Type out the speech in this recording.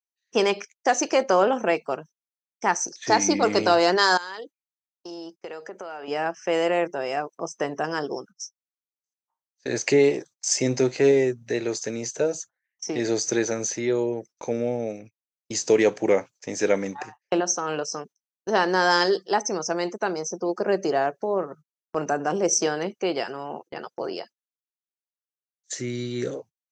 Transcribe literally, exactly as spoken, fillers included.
Tiene casi que todos los récords. Casi, casi porque Sí, todavía Nadal y creo que todavía Federer todavía ostentan algunos. es que siento que de los tenistas, Sí, esos tres han sido como historia pura, sinceramente. que lo son, lo son. O sea, Nadal lastimosamente también se tuvo que retirar por, por tantas lesiones que ya no, ya no podía. Sí,